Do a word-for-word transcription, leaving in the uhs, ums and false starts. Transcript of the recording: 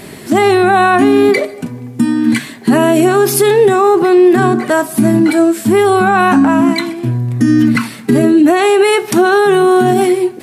playwright. I used to know, but now nothing don't feel right. They made me put away